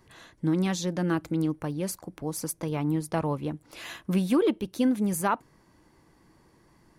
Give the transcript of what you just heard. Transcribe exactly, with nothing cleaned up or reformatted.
но неожиданно отменил поездку по состоянию здоровья. В июле Пекин внезапно